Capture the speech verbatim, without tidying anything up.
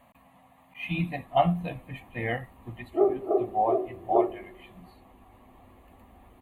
She is an unselfish player who distributes the ball in all directions.